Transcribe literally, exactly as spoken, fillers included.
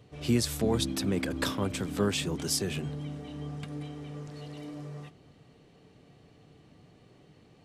He is forced to make a controversial decision.